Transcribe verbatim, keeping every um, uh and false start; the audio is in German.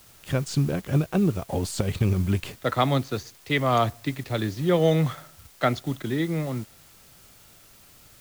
Kratzenberg eine andere Auszeichnung im Blick. Da kam uns das Thema Digitalisierung ganz gut gelegen und